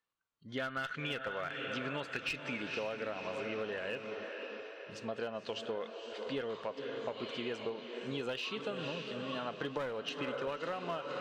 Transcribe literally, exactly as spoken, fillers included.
Диана Ахметова, девяносто четыре килограмма, заявляет. Несмотря на то, что в первой попытке вес был не засчитан, но тем не менее она прибавила четыре килограмма.